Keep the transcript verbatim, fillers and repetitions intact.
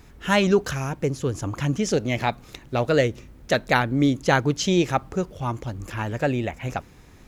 ให้ลูกค้าเป็นส่วนสำคัญที่สุดไงครับเราก็เลยจัดการมีจากุชิครับเพื่อความผ่อนคลายแล้วก็รีแลกซ์ให้กับ